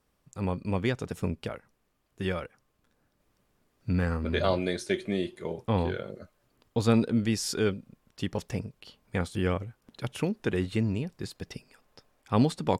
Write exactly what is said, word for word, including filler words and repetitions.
Man, man vet att det funkar. Det gör det. Men, Men det är andningsteknik och... Ja. Och sen en viss eh, typ av tänk medan du gör. Jag tror inte det är genetiskt betingat. Han måste bara